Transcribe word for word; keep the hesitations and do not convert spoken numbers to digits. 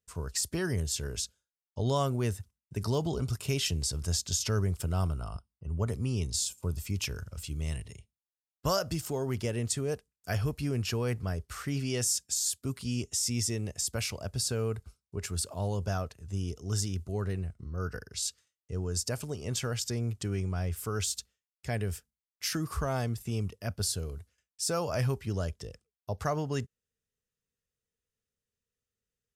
for experiencers, along with the global implications of this disturbing phenomena and what it means for the future of humanity. But before we get into it, I hope you enjoyed my previous spooky season special episode, which was all about the Lizzie Borden murders. It was definitely interesting doing my first kind of true crime themed episode, so I hope you liked it. I'll probably